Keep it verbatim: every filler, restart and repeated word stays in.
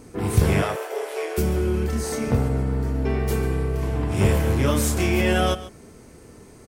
It's here for you to see if you're still